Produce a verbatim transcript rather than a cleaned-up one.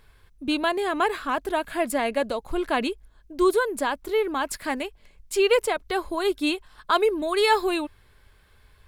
বিমানে আমার হাত রাখার জায়গা দখলকারী দুজন যাত্রীর মাঝখানে চিঁড়েচ্যাপ্টা হয়ে গিয়ে আমি মরিয়া হয়ে উঠেছিলাম।